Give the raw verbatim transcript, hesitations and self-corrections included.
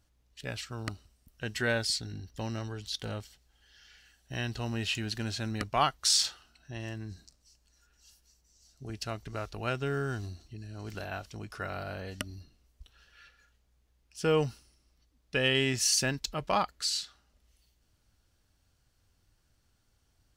She asked for address and phone number and stuff, and told me she was going to send me a box. And we talked about the weather, and you know, we laughed and we cried. And so they sent a box.